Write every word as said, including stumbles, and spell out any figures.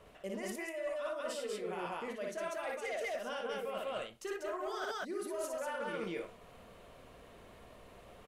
In this video, I want to show you how. Here's my top five tips on how to be funny. Tip number one, use what's around you.